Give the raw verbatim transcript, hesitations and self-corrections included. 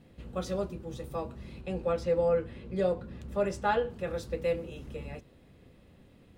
qualsevol tipus de foc en qualsevol lloc forestal que respetem i que